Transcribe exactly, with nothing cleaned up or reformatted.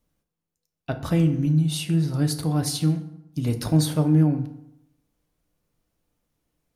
Après une minutieuse restauration, il est transformé en